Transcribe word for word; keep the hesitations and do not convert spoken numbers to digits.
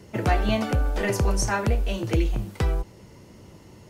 ser valiente, responsable e inteligente.